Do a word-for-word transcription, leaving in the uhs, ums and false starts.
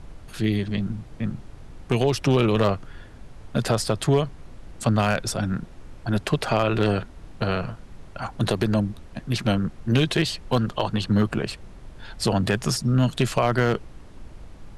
wie, wie, ein, wie ein Bürostuhl oder eine Tastatur. Von daher ist ein, eine totale äh, ja, Unterbindung nicht mehr nötig und auch nicht möglich. So, und jetzt ist nur noch die Frage,